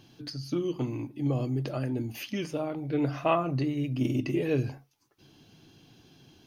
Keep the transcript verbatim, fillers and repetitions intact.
Sören immer mit einem vielsagenden H D G D L.